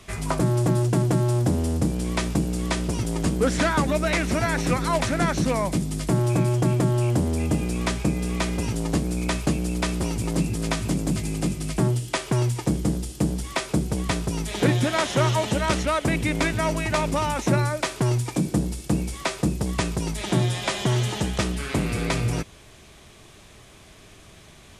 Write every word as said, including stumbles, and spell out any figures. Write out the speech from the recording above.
The sound of the international, international. International, international, make it bring the winner passion.